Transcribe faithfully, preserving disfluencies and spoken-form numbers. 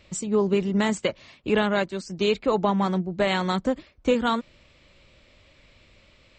yol verilməzdi. İran radiosu deyir ki, Obamanın bu bəyanatı Tehran